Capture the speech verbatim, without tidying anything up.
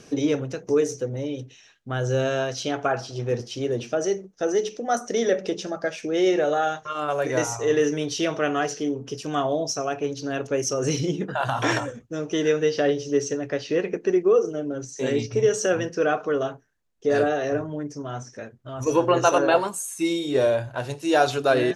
lia muita coisa também, mas ah, tinha a parte divertida de fazer, fazer tipo umas trilhas, porque tinha uma cachoeira lá, Ah, eles, legal. eles mentiam para nós que, que tinha uma onça lá, que a gente não era para ir sozinho, não queriam deixar a gente descer na cachoeira, que é perigoso, né? Mas a gente queria Sim. se aventurar por lá, que É. era, era muito massa, cara. Vovô Nossa, plantava essa... melancia. A gente ia ajudar ele.